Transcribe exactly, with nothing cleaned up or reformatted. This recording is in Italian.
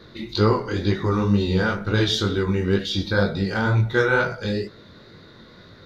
diritto ed economia presso le università di Ankara e